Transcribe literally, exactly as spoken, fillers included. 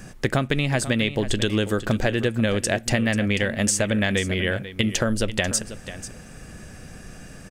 The company has been able to deliver competitive nodes at ten nanometer and seven nanometer in terms of density.